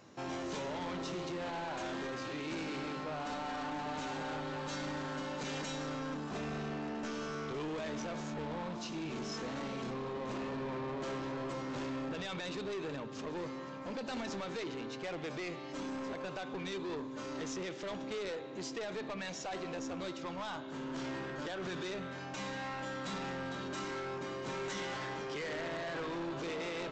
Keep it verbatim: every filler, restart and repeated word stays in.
fonte de águas vivas. Tu és a fonte, Senhor. Daniel, me ajuda aí, Daniel, por favor. Vamos cantar mais uma vez, gente? Quero beber. Você vai cantar comigo esse refrão, porque isso tem a ver com a mensagem dessa noite. Vamos lá? Quero beber. Quero beber.